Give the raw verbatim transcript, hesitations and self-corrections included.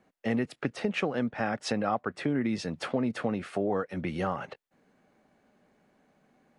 and its potential impacts and opportunities in twenty twenty-four and beyond.